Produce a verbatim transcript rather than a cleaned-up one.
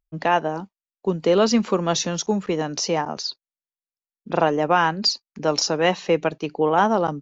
tancada conté les informacions confidencials, rellevants del saber fer particular de l'empresa.